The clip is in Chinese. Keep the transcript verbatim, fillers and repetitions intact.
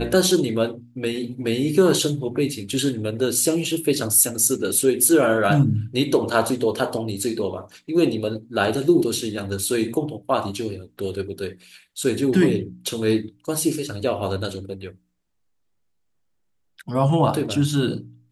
但是你们每每一个生活背景，就是你们的相遇是非常相似的，所以自然而然，嗯你懂他最多，他懂你最多吧？因为你们来的路都是一样的，所以共同话题就会很多，对不对？所以就对。会成为关系非常要好的那种朋友，然后啊，对吧？就是